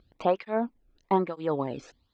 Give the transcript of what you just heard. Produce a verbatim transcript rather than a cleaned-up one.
Take her and go your ways.